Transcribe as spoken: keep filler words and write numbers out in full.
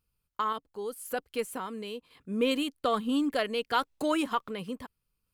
آپ کو سب کے سامنے میری توہین کرنے کا کوئی حق نہیں تھا۔